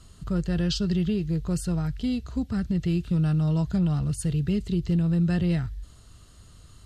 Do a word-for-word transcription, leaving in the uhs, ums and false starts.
Kotara Šodririg Kosovaki, Kupatne Tiknjuna no lokalno alo Saribetri te novembarea.